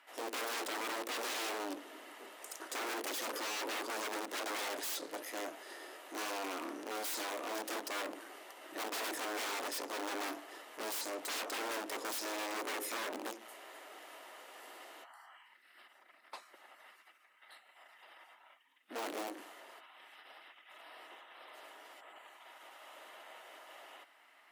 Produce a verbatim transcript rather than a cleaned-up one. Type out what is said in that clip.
Attualmente cerco qualcosa di un po' diverso perché non, non so, ogni tanto è un po' di cambiare secondo me, non so, totalmente così dei cambi. Mm-hmm.